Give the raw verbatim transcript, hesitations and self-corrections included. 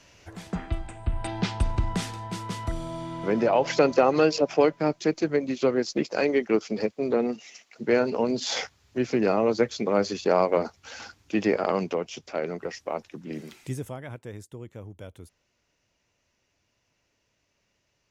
Wenn der Aufstand damals Erfolg gehabt hätte, wenn die Sowjets nicht eingegriffen hätten, dann wären uns, wie viele Jahre? sechsunddreißig Jahre D D R und deutsche Teilung erspart geblieben. Diese Frage hat der Historiker Hubertus